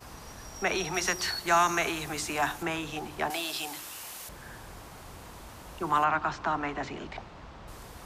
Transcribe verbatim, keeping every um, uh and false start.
Me ihmiset jaamme ihmisiä meihin ja niihin. Jumala rakastaa meitä silti.